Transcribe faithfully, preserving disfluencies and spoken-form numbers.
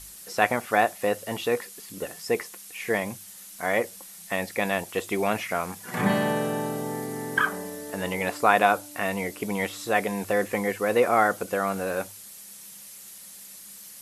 second fret, fifth and sixth, the sixth string, alright? And it's gonna just do one strum. And then you're gonna slide up, and you're keeping your second and third fingers where they are, but they're on the